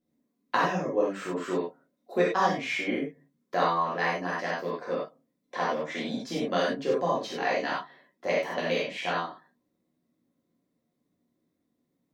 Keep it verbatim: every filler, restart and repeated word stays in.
埃尔文叔叔会按时到莱娜家做客，他总是一进门就抱起莱娜，在她的脸上